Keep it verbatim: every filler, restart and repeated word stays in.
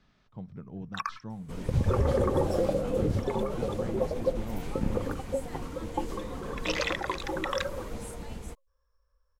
confident or that strong, but it's